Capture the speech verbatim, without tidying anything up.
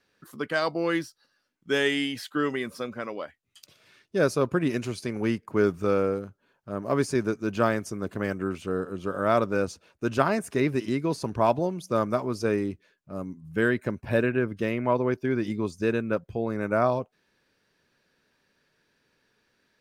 for the Cowboys, they screw me in some kind of way. Yeah, so a pretty interesting week with uh, um, obviously the, the Giants and the Commanders are, are out of this. The Giants gave the Eagles some problems. Um, that was a um, very competitive game all the way through. The Eagles did end up pulling it out.